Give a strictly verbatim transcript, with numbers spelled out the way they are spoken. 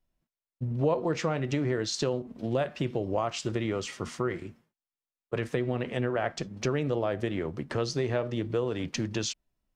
what we're trying to do here is still let people watch the videos for free. But if they want to interact during the live video, because they have the ability to dis